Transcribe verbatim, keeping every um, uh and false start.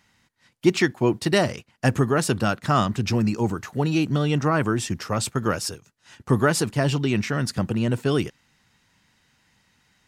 Get your quote today at Progressive dot com to join the over twenty-eight million drivers who trust Progressive. Progressive Casualty Insurance Company and Affiliate.